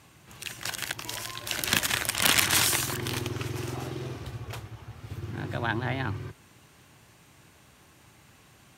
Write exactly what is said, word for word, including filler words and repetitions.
Các bạn thấy không?